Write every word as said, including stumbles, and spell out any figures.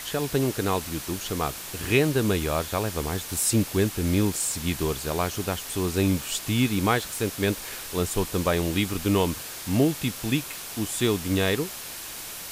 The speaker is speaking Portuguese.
Ela tem um canal de YouTube chamado Renda Maior, já leva mais de cinquenta mil seguidores. Ela ajuda as pessoas a investir e mais recentemente lançou também um livro de nome Multiplique o Seu Dinheiro.